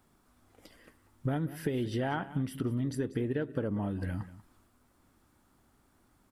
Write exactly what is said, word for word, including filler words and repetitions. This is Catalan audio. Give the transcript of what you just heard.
Van fer ja instruments de pedra per a moldre.